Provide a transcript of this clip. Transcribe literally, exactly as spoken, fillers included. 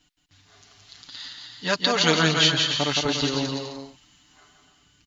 Я тоже раньше хорошо делал.